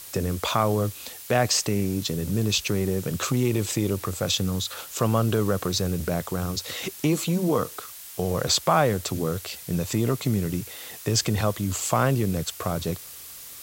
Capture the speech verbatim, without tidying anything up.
and empower backstage and administrative and creative theater professionals from underrepresented backgrounds. If you work or aspire to work in the theater community, this can help you find your next project